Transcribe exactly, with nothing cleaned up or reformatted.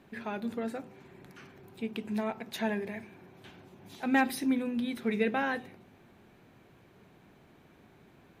दिखा दूँ थोड़ा सा कि कितना अच्छा लग रहा है। अब मैं आपसे मिलूँगी थोड़ी देर बाद।